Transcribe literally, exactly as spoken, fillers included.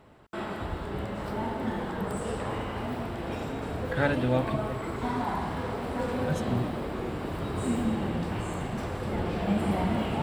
Cara, The Walking. Assim.